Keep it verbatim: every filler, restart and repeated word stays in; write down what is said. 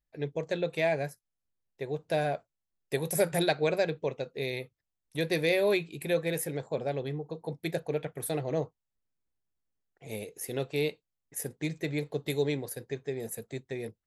no importa lo que hagas, te gusta, te gusta saltar la cuerda, no importa. Eh, yo te veo y, y creo que eres el mejor, da lo mismo que compitas con otras personas o no, eh, sino que sentirte bien contigo mismo, sentirte bien, sentirte bien.